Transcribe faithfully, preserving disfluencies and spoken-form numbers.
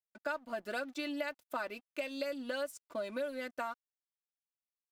म्हाका भद्रक जिल्ल्यांत फारीक केल्लें लस खंय मेळूं येता?